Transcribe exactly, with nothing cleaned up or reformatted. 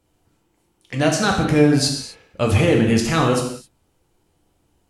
And that's not because of him and his talent. That's